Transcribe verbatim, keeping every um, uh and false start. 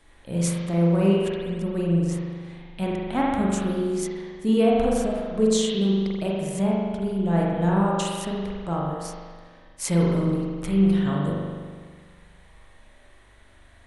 as they waved in the wind, and apple trees, the apples of which looked exactly like large soap bubbles, so only think how the